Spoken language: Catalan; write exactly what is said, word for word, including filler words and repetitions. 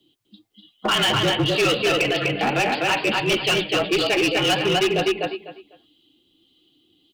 en execució d'aquests càrrecs, aquests mitjans propis segueixen les indicacions